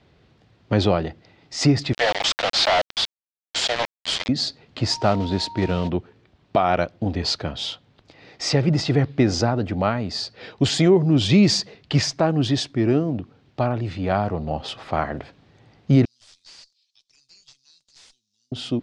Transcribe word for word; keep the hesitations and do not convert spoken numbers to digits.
Mas olha, se estivermos cansados, o Senhor diz que está nos esperando para um descanso. Se a vida estiver pesada demais, o Senhor nos diz que está nos esperando para aliviar o nosso fardo. E Ele diz,